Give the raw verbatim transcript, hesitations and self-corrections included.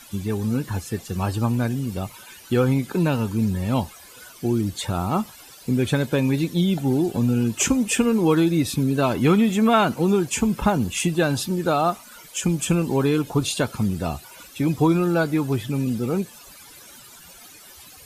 이제 오늘 닷새째 마지막 날입니다. 여행이 끝나가고 있네요. 오 일차 임백천의 백뮤직 이 부, 오늘 춤추는 월요일이 있습니다. 연휴지만 오늘 춤판 쉬지 않습니다. 춤추는 월요일 곧 시작합니다. 지금 보이는 라디오 보시는 분들은